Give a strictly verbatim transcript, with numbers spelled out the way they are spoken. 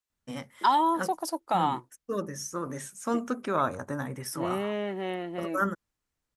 ね。ああ、あ、そっかそっうん、か。そうです、そうです。その時はやってないですうわ。ん、うん、うん。